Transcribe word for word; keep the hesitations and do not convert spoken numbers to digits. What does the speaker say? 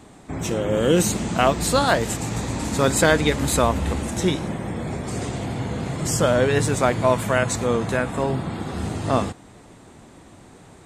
Just outside. So I decided to get myself a cup of tea. So this is like al fresco dental. Oh.